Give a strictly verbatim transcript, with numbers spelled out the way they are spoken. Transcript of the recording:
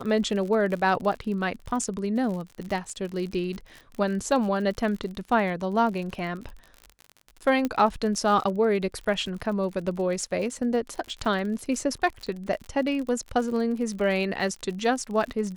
mention a word about what he might possibly know of the dastardly deed when someone attempted to fire the logging camp. Frank often saw a worried expression come over the boy's face, and at such times he suspected that Teddy was puzzling his brain as to just what his